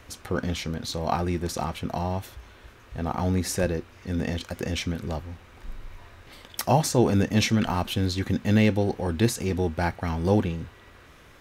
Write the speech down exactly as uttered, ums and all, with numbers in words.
per instrument. So I leave this option off, and I only set it in the at the instrument level. Also, in the instrument options, you can enable or disable background loading.